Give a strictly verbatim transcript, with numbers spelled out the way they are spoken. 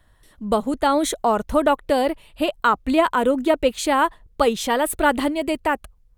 बहुतांश ortho doctor हे आपल्या आरोग्यापेक्षा पैशालाच प्राधान्य देतात.